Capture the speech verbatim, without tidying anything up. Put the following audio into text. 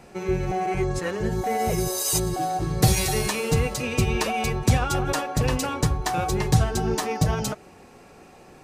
चलते मेरे ये गीत याद रखना कभी अलविदा।